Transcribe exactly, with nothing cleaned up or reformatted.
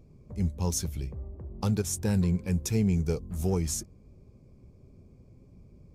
impulsively. Understanding and taming the voice